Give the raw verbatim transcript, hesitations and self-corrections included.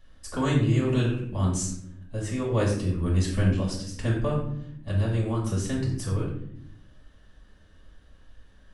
Scoin yielded at once, as he always did when his friend lost his temper, and having once assented to it,